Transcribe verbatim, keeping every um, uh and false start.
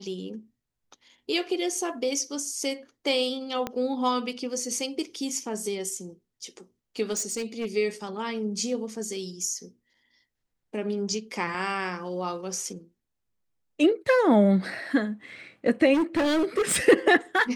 ali. E eu queria saber se você tem algum hobby que você sempre quis fazer assim, tipo, que você sempre vê e fala, ah, um dia eu vou fazer isso, pra me indicar ou algo assim. Então, eu tenho tantos.